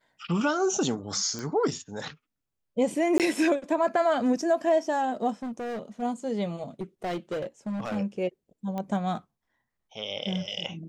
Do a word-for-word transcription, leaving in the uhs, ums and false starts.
フランス人もすごいですね。いや、全然そう、たまたま、うちの会社は本当、フランス人もいっぱいいて、そのはい。関係、たまたま、へフランスえ。人